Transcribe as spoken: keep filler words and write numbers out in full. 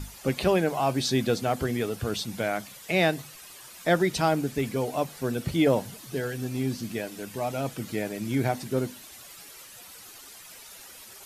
But killing him obviously does not bring the other person back. And every time that they go up for an appeal, they're in the news again. They're brought up again, and you have to go to